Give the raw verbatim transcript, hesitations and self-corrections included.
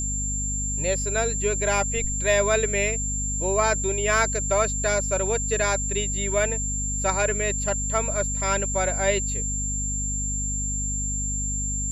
National geographic ट्रैवलमे Goa दुनियाक दसटा सर्वोच्च रात्रिजीवन शहरमे छठम स्थानपर अछि।